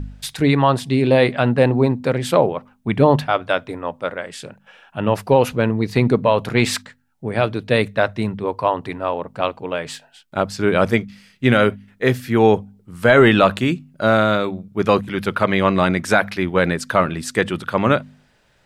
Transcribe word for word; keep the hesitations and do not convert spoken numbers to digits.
three months delay and then winter is over. We don't have that in operation. And of course, when we think about risk, we have to take that into account in our calculations. Absolutely. I think, you know, if you're very lucky uh, with Olkiluoto coming online exactly when it's currently scheduled to come on it,